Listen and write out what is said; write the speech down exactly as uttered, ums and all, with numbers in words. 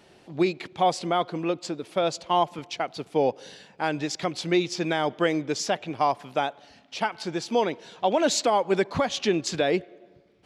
week, Pastor Malcolm looked at the first half of chapter four, and it's come to me to now bring the second half of that chapter this morning. I want to start with a question today.